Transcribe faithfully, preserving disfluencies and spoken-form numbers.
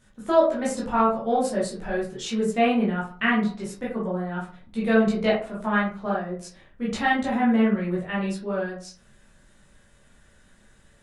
The thought that Mister Parker also supposed that she was vain enough and despicable enough to go into debt for fine clothes returned to her memory with Annie's words.